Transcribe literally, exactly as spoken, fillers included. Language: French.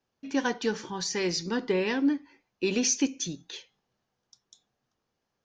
La littérature française moderne et l'esthétique.